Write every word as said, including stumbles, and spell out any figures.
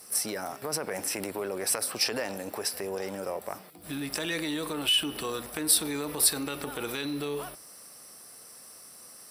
Zia, cosa pensi di quello che sta succedendo in queste ore in Europa? L'Italia che io ho conosciuto, penso che dopo sia andato perdendo